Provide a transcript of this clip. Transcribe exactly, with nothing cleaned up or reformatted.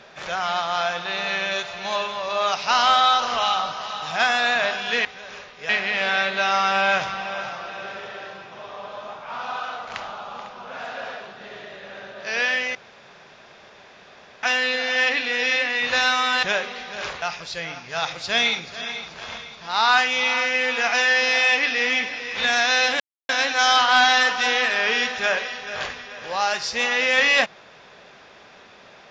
ثالث محرم هالليلة يا حسين يا حسين هاي العيلي لنا عاديتك واسيه